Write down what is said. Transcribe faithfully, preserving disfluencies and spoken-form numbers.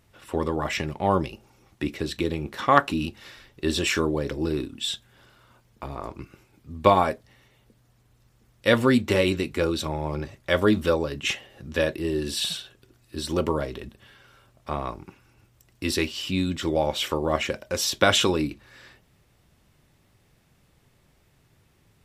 for the Russian army, because getting cocky is a sure way to lose. Um, but every day that goes on, every village that is is liberated um, is a huge loss for Russia, especially